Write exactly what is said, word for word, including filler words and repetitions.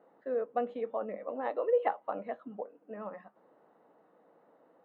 คือบางทีพอเหนื่อยมากๆก็ไม่ได้อยากฟังแค่คำบ่นนึกออกไหมคะ